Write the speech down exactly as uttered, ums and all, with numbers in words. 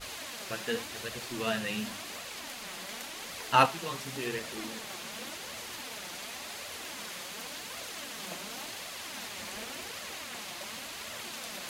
But मैंने सुबह नहीं। आपकी कौन सी फेवरेट है?